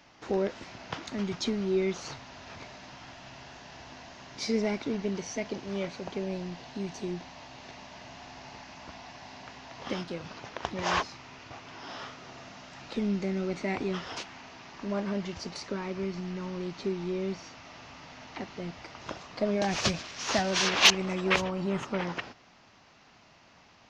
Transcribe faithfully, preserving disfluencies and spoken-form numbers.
port into two years. This has actually been the second year for doing YouTube. Thank you, guys. Couldn't dinner without you. one hundred subscribers in only two years. Epic. Come here, actually celebrate, even though you were only here for